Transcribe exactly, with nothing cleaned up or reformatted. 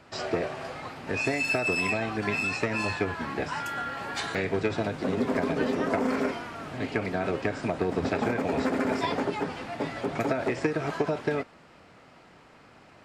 してせんえんカードにまんえん組にせんえんの商品です。えー、ご乗車の記念にいかがでしょうか。興味のあるお客様どうぞ車掌へお申し込みください。また エスエル 函館を